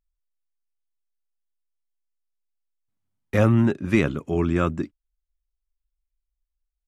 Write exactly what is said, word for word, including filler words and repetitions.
En väloljad.